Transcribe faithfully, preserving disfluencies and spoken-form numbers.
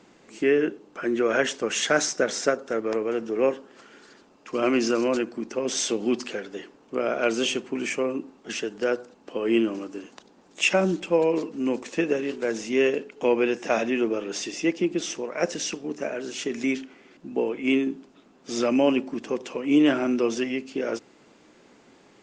که پنجاه و هشت تا شصت درصد در برابر دلار تو همین زمان کوتاه سقوط کرده و ارزش پولشون به شدت پایین آمده. چند تا نکته در این قضیه قابل تحلیل و بررسی است. یکی اینکه سرعت سقوط ارزش لیر با این زمان کوتاه تا این اندازه یکی از